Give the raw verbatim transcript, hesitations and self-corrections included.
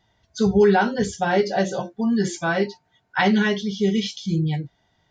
sowohl landesweit als auch bundesweit einheitliche Richtlinien.